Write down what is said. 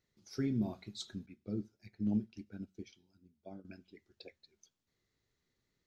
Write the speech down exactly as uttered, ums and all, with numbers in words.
Free markets can be both economically beneficial and environmentally protective.